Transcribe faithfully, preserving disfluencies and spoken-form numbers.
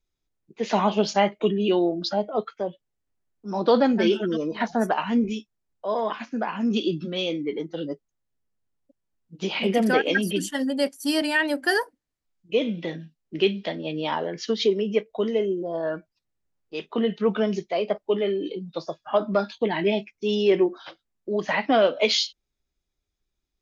تسع عشر ساعات كل يوم وساعات اكتر. الموضوع ده يا نهار مضايقني، يعني حاسه انا ابيض. بقى عندي اه حاسه ان بقى عندي ادمان للانترنت. دي حاجه انت بتقعدي على مضايقاني جدا السوشيال ميديا كتير يعني وكده؟ جدا جدا، يعني على السوشيال ميديا بكل ال يعني بكل البروجرامز بتاعتها، بكل المتصفحات بدخل عليها كتير و... وساعات ما ببقاش